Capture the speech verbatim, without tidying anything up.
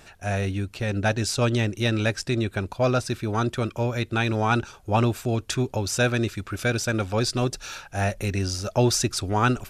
Uh, you can, that is Sonia and Ian Lexton. You can call us if you want to on oh eight nine one, one oh four, two oh seven. If you prefer to send a voice note, uh, it is oh six one,